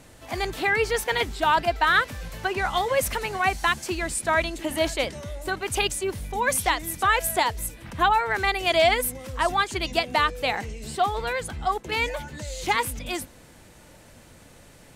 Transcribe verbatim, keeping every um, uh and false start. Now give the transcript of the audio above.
And then Carrie's just gonna jog it back, but you're always coming right back to your starting position. So if it takes you four steps, five steps, however many it is, I want you to get back there. Shoulders open, chest is